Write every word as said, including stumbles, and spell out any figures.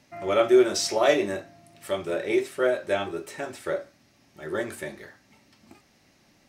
And what I'm doing is sliding it from the eighth fret down to the tenth fret, my ring finger.